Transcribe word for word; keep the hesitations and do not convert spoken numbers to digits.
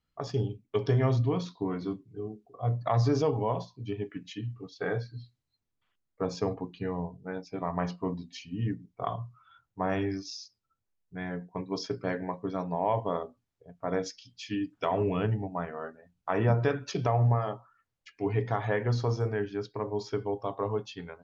Assim, eu tenho as duas coisas. Eu, eu- a- às vezes eu gosto de repetir processos para ser um pouquinho, né, sei lá, mais produtivo e tal. Mas, né, quando você pega uma coisa nova, é, parece que te dá um ânimo maior, né? Aí até te dá uma, tipo, recarrega suas energias para você voltar para a rotina, né?